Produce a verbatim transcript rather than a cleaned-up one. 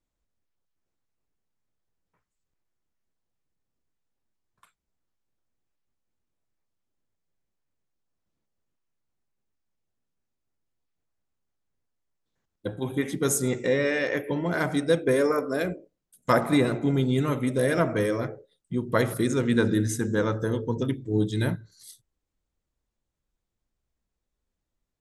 É porque, tipo assim, é, é como a vida é bela, né? Para criança, para o menino, a vida era bela e o pai fez a vida dele ser bela até o quanto ele pôde, né?